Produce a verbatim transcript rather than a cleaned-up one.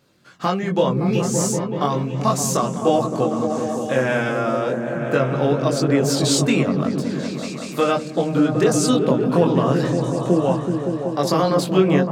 Han är ju bara missanpassad bakom eh, den, alltså det systemet. För att om du dessutom kollar på, alltså han har sprungit